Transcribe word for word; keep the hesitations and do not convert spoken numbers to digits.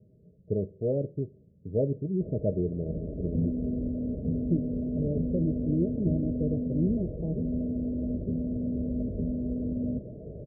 transporte, jogue tudo isso na cadeira, né? É, como tinha, né, matéria-prima, sabe?